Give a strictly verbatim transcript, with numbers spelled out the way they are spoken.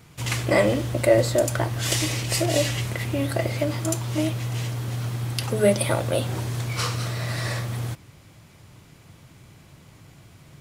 then it goes to a black screen. So if you guys can help me, really help me.